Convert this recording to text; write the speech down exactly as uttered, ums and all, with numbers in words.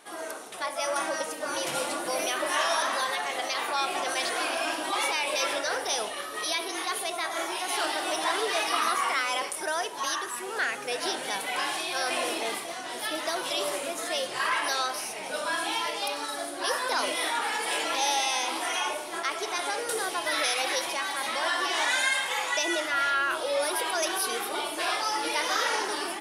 fazer o arrume-se comigo, tipo, me arrumando lá na casa da minha avó, fazer mais comigo. Sério, gente, não deu. E a gente já fez a apresentação, também não deu de mostrar, era proibido filmar, acredita? Oh, meu Deus. Fiquei tão triste, eu pensei, nossa. Então, é, aqui tá todo mundo na bandeira, a gente acabou de terminar o antecoletivo e tá todo mundo